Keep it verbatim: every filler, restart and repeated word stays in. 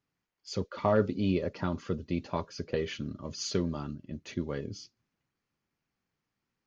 So CarbE account for the detoxification of suman in two ways.